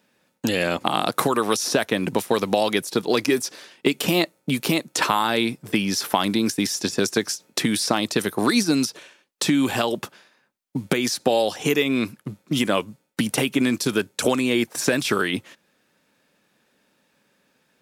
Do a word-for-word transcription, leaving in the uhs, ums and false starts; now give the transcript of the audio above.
Yeah, uh, a quarter of a second before the ball gets to the, like it's it can't you can't tie these findings, these statistics to scientific reasons to help baseball hitting, you know, be taken into the twenty-eighth century.